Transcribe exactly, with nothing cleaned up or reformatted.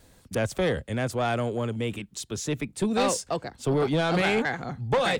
That's fair. And that's why I don't want to make it specific to this. Oh, okay. So, we're, you know what okay. I mean? Okay. But okay.